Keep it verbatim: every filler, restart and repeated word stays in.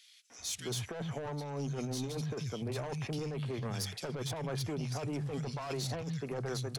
the stress hormones and the immune system, they all communicate. Right. As I tell my students, how do you think the body hangs together if it